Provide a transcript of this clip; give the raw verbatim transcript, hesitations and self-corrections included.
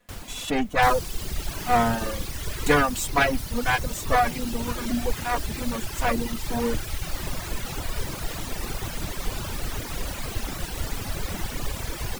shake out uh, Durham Smythe. We're not going to start him, but we're going to be looking out for him as a tight end for it.